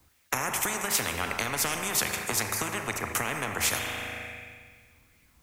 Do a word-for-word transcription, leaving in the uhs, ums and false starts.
Ad-free listening on Amazon Music is included with your Prime membership.